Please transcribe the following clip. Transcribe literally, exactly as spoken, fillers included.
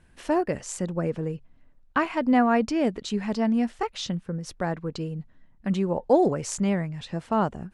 "Fergus," said Waverley, "I had no idea that you had any affection for Miss Bradwardine, and you were always sneering at her father."